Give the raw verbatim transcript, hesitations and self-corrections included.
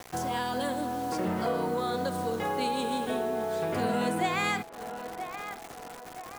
Talent, a wonderful thing, 'cause